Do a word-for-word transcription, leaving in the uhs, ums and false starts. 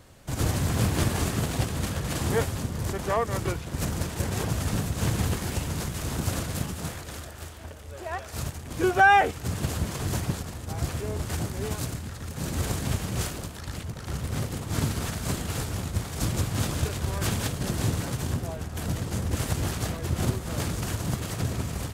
Here, sit down on this. Duvet!